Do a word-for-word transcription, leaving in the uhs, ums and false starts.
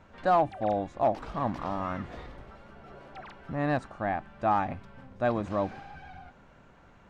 Delphos. Oh, come on. Man, that's crap. Die. Die with rope.